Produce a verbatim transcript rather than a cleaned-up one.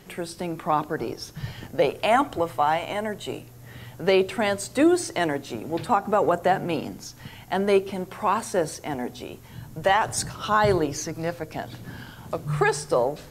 interesting properties. They amplify energy. They transduce energy. We'll talk about what that means. And they can process energy. That's highly significant. A crystal